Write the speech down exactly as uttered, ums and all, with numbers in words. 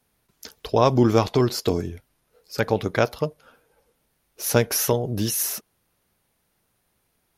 trois boulevard Tolstoï, cinquante-quatre, cinq cent dix